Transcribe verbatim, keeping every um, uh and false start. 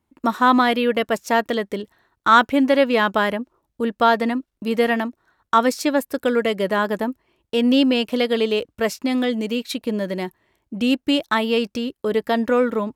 മഹാമാരിയുടെ പശ്ചാത്തലത്തിൽ ആഭ്യന്തര വ്യാപാരം, ഉൽപ്പാദനം, വിതരണം, അവശ്യവസ്തുക്കളുടെ ഗതാഗതം എന്നീ മേഖലകളിലെ പ്രശ്നങ്ങൾ നിരീക്ഷിക്കുന്നതിന് ഡിപിഐഐടി ഒരു കൺട്രോൾ റൂം